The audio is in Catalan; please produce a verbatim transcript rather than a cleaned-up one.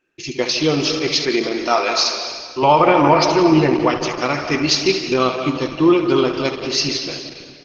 modificacions experimentades, l'obra mostra un llenguatge característic de l'arquitectura de l'eclecticisme.